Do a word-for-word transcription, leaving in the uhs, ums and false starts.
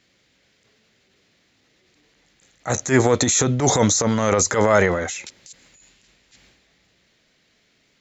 А ты вот еще духом со мной разговариваешь.